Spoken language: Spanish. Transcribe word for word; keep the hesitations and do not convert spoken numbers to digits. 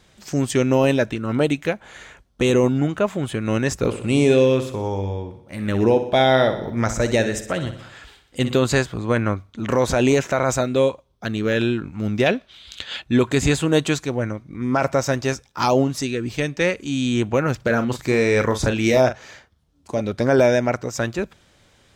funcionó en Latinoamérica, pero nunca funcionó en Estados Unidos o en Europa, más allá de España. Entonces, pues bueno, Rosalía está arrasando a nivel mundial. Lo que sí es un hecho es que, bueno, Marta Sánchez aún sigue vigente y, bueno, esperamos que Rosalía, cuando tenga la edad de Marta Sánchez,